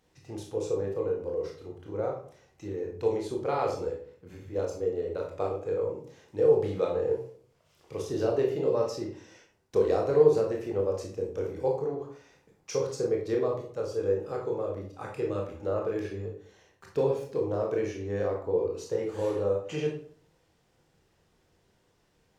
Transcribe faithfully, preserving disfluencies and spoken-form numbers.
Tým spôsobom je to len monoštruktúra. Tie domy sú prázdne, viac menej nad parterom, neobývané. Proste zadefinovať si to jadro, zadefinovať si ten prvý okruh, čo chceme, kde má byť tá zeleň, ako má byť, aké má byť nábrežie, kto v tom nábreží je ako stakeholder. Čiže